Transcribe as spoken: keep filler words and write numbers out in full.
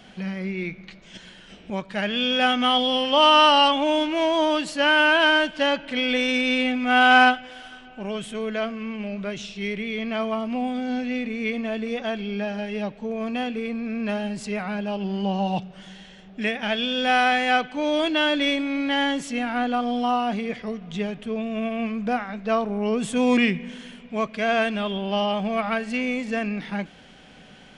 عليك. وكلم الله موسى تكليما رسلا مبشرين ومنذرين لئلا يكون للناس على الله لئلا يكون للناس على الله حجة بعد الرسل وكان الله عزيزا حكيما.